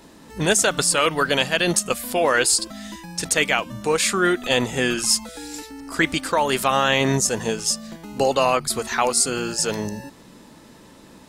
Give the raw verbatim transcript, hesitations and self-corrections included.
In this episode, we're going to head into the forest to take out Bushroot and his creepy crawly vines and his bulldogs with houses and